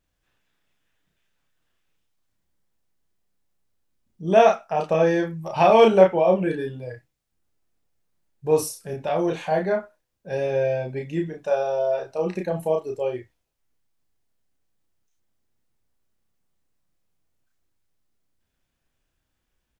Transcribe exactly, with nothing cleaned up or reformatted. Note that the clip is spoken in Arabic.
لا طيب هقول لك وأمري لله. بص انت اول حاجة، آه بتجيب انت انت قلت كام فرد طيب؟